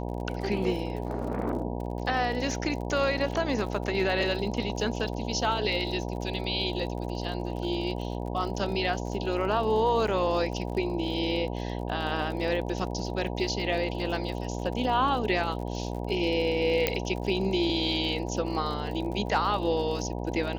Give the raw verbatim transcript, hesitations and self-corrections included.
Quindi eh, gli ho scritto, in realtà mi sono fatta aiutare dall'intelligenza artificiale e gli ho scritto un'email tipo dicendogli quanto ammirassi il loro lavoro e che quindi eh, mi avrebbe fatto super piacere averli alla mia festa di laurea e, e che quindi insomma li invitavo se potevano